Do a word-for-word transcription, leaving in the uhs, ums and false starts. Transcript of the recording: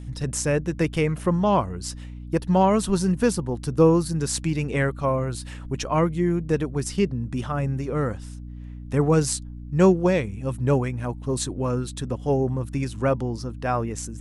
had said that they came from Mars, yet Mars was invisible to those in the speeding air cars, which argued that it was hidden behind the Earth. There was no way of knowing how close it was to the home of these rebels of Dalius'